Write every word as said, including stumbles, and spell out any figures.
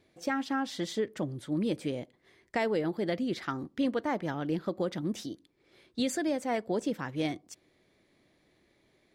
加沙实施种族灭绝。该委员会的立场并不代表联合国整体。以色列在国际法院